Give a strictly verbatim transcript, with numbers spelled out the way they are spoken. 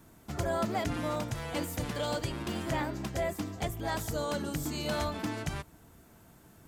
Problemón, el centro de inmigrantes es la solución.